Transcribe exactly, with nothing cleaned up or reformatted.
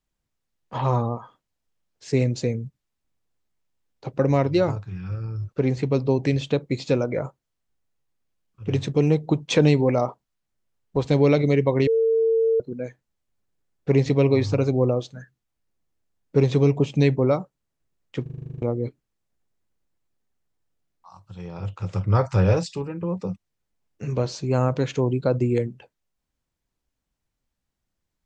हाँ, same same. थप्पड़ मार दिया। हुआ क्या? प्रिंसिपल दो तीन स्टेप पीछे चला गया। अरे। प्रिंसिपल ने कुछ नहीं बोला। उसने बोला कि मेरी पकड़ी तूने। प्रिंसिपल को इस तरह हाँ। से बोला उसने। प्रिंसिपल कुछ नहीं बोला, चुप चला गया। अरे यार, खतरनाक था यार स्टूडेंट वो तो। बस यहाँ पे स्टोरी का दी एंड।